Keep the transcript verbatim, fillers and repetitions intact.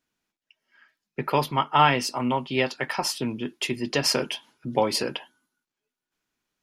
"Because my eyes are not yet accustomed to the desert," the boy said.